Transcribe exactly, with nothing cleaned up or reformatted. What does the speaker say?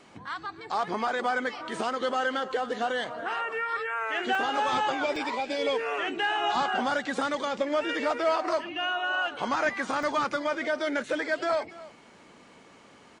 आप अपने आप हमारे बारे में, किसानों के बारे में आप क्या दिखा रहे हैं? किसानों को आतंकवादी दिखाते हैं लोग। आप हमारे किसानों को आतंकवादी दिखाते हो। आप लोग हमारे किसानों को आतंकवादी कहते हो, नक्सली कहते हो।